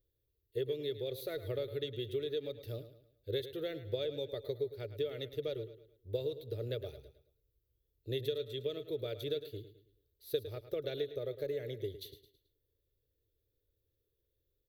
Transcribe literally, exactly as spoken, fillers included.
ଏବଂ ଏ ବର୍ଷା ଘଡ଼ଘଡ଼ି ବିଜୁଳିରେ ମଧ୍ୟ ରେଷ୍ଟୁରାଣ୍ଟ ବୟ ମୋ ପାଖକୁ ଖାଦ୍ୟ ଆଣିଥିବାରୁ ବହୁତ ଧନ୍ୟବାଦ। ନିଜର ଜୀବନକୁ ବାଜି ରଖି ସେ ଭାତ ଡାଲି ତରକାରୀ ଆଣି ଦେଇଛି।